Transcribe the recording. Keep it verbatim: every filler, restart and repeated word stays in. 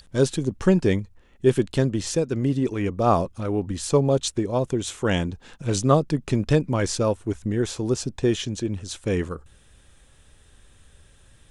As to the printing, if it can be set immediately about, I will be so much the author's friend as not to content myself with mere solicitations in his favor.